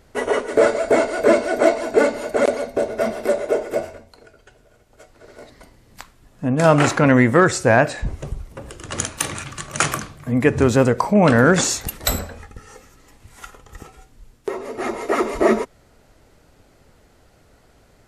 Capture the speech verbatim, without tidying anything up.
And now I'm just going to reverse that and get those other corners.